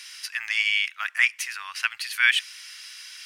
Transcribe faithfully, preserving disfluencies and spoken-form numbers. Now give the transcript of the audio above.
in the like eighties or seventies version.